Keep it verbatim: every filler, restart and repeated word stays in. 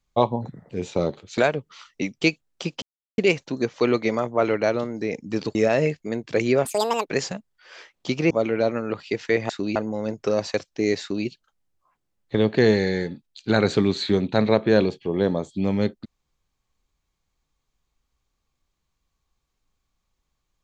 Ojo, exacto. Claro. ¿Y qué, qué, qué crees tú que fue lo que más valoraron de, de tus actividades mientras ibas subiendo en la empresa? ¿Qué crees que valoraron los jefes a subir al momento de hacerte subir? Creo que la resolución tan rápida de los problemas, no me